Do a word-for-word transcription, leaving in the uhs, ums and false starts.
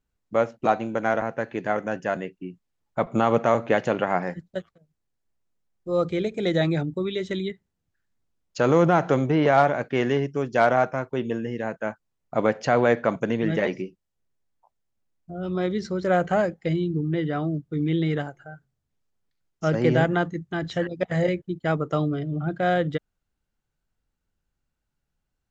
बस प्लानिंग बना रहा था केदारनाथ जाने की। अपना बताओ क्या चल रहा है। अच्छा अच्छा। तो अकेले के ले जाएंगे, हमको भी ले चलिए। चलो ना तुम भी यार, अकेले ही तो जा रहा था, कोई मिल नहीं रहा था। अब अच्छा हुआ एक कंपनी मिल मैं भी जाएगी। हाँ, मैं भी सोच रहा था कहीं घूमने जाऊं, कोई मिल नहीं रहा था। और सही है। केदारनाथ इतना अच्छा जगह है कि क्या बताऊं मैं, वहाँ का